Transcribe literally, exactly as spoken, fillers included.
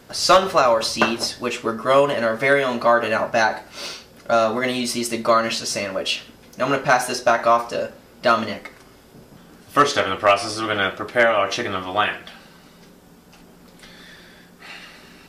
sunflower seeds, which were grown in our very own garden out back. Uh, we're going to use these to garnish the sandwich. Now I'm going to pass this back off to Dominic. First step in the process is we're going to prepare our chicken of the land.